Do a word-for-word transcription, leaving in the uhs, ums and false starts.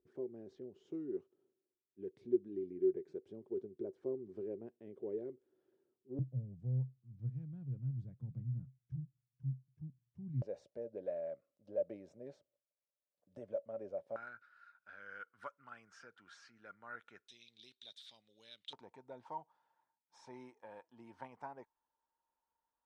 formation sur le Club Les Leaders d'Exception, qui va être une plateforme vraiment incroyable où on va vraiment, vraiment vous accompagner dans tout, tout, tout, tous les aspects de la, de la business, développement des affaires, euh, votre mindset aussi, le marketing, les plateformes web, tout le kit. Dans le fond, c'est euh, les vingt ans d'expérience.